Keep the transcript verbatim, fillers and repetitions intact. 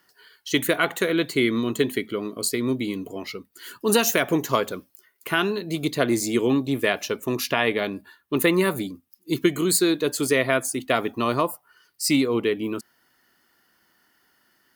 steht für aktuelle Themen und Entwicklungen aus der Immobilienbranche. Unser Schwerpunkt heute: Kann Digitalisierung die Wertschöpfung steigern? Und wenn ja, wie? Ich begrüße dazu sehr herzlich David Neuhoff, C E O der Linus.